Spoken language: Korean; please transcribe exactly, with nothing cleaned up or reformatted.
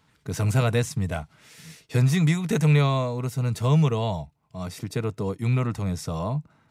그 성사가 됐습니다. 현직 미국 대통령으로서는 처음으로 어, 실제로 또 육로를 통해서